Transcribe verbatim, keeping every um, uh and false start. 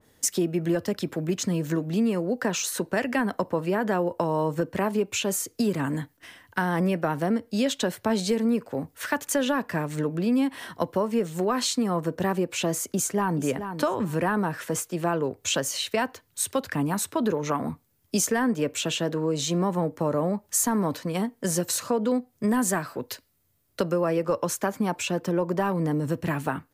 Z Biblioteki Publicznej w Lublinie Łukasz Supergan opowiadał o wyprawie przez Iran. A niebawem, jeszcze w październiku, w chatce Żaka w Lublinie opowie właśnie o wyprawie przez Islandię. To w ramach festiwalu Przez Świat spotkania z podróżą. Islandię przeszedł zimową porą, samotnie, ze wschodu na zachód. To była jego ostatnia przed lockdownem wyprawa.